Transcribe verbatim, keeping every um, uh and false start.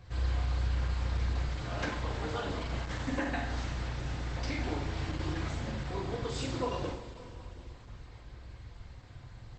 結構もっとシンプルだと